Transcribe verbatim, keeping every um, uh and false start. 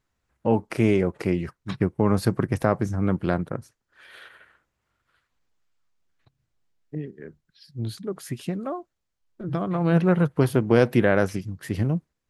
Ok, ok, yo, yo como no sé por qué estaba pensando en plantas. Eh, ¿No es el oxígeno? No, no me das la respuesta. Voy a tirar así, oxígeno.